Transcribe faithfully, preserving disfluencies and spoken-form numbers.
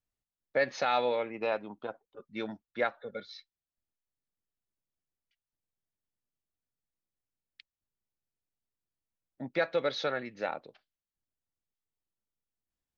Pensavo all'idea di un piatto, di un piatto per... un piatto personalizzato.